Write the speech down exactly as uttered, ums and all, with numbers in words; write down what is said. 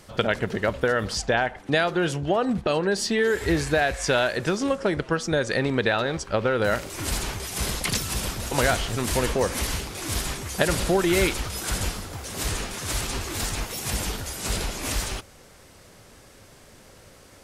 that I can pick up there. I'm stacked. Now there's one bonus here is that uh, it doesn't look like the person has any medallions. Oh, there they are. Oh my gosh, hit him twenty-four. Hit him forty-eight.